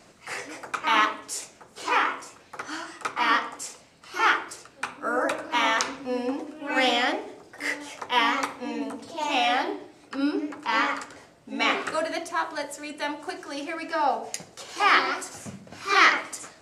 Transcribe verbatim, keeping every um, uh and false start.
At, cat. At, hat. Er, at, n, ran. At, n, can. M, at, mat. Go to the top. Let's read them quickly. Here we go. Cat.